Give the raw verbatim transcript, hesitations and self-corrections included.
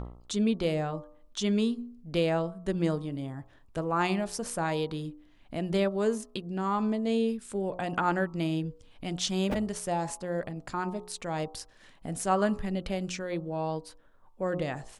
Jimmie Dale, Jimmie Dale the Millionaire, the Lion of Society, and there was ignominy for an honored name, and shame and disaster, and convict stripes, and sullen penitentiary walls, or death.